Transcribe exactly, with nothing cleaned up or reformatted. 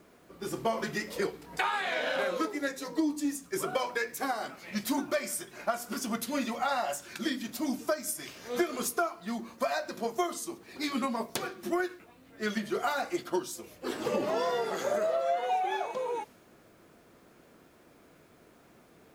is about to get killed. Damn! Now looking at your Gucci's is about that time. You're too basic. I spit it between your eyes, leave you too facing. Then I'ma stop you for acting perversive. Even though my footprint, it leaves your eye in cursive.